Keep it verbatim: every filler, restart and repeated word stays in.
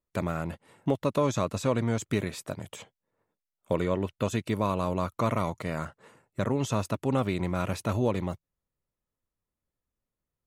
selittämään, mutta toisaalta se oli myös piristänyt. Oli ollut tosi kivaa laulaa karaokea ja runsaasta punaviinimäärästä huolimatta